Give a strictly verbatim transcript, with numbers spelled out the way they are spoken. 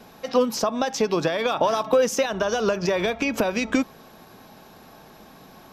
तो उन सब में छेद हो जाएगा और आपको इससे अंदाजा लग जाएगा कि फेविक्विक